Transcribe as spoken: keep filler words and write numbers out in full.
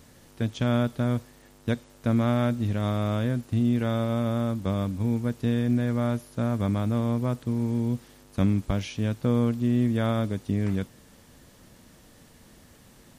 tachata yaktamadhiraya dhira babhuvate nevasa vamanovatu sampashyator divyagatir yat